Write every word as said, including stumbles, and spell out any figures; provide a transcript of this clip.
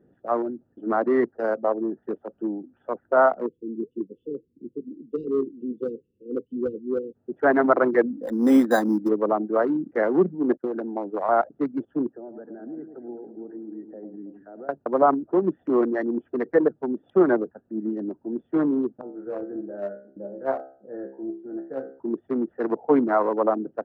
تعاون ژمارەیە کە باڵێن سێسەد و سەستا ئەو سندێکی بەسێت توانە ئەمە ڕەنگە نەیزانی بێ بەڵام دوایی کە ورد بوونەتەوە لەم مەوزوعە تێگی چوونەتەوە بەرنامەیەکە بۆ گۆڕینی نتایجی انتخابات بەڵام کۆمیسیۆن یعنی مشکلەکە لە کۆمیسیۆنە بە تەفسیری ئەمە کۆمیسیۆنی هەڵبژاردن لە کۆمیسیۆنەکە کۆمیسیۆنی سەربەخۆی ناوە بەڵام